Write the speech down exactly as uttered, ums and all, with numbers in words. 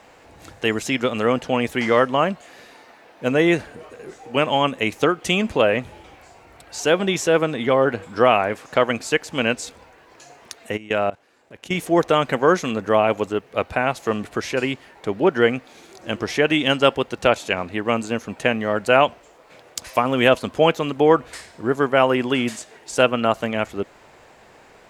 They received it on their own twenty-three-yard line, and they went on a thirteen-play, seventy-seven-yard drive covering six minutes. A, uh, a key fourth down conversion on the drive was a, a pass from Perschetti to Woodring, and Perschetti ends up with the touchdown. He runs in from ten yards out. Finally, we have some points on the board. River Valley leads seven nothing after the